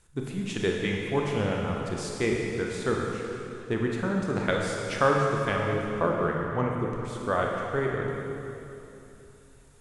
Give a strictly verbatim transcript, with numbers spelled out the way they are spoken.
The fugitive being fortunate enough to escape their search, they returned to the house and charged the family with harboring one of the proscribed traitors.